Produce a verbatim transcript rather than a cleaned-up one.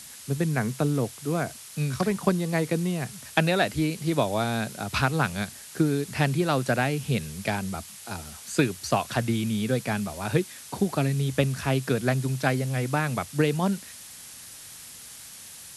มันเป็นหนังตลกด้วยเขาเป็นคนยังไงกันเนี่ยอันนี้แหละที่ที่บอกว่าพาร์ทหลังอ่ะคือแทนที่เราจะได้เห็นการแบบสืบเสาะคดีนี้โดยการแบบว่าเฮ้ยคู่กรณีเป็นใครเกิดแรงจูงใจยังไงบ้างแบบเรมอน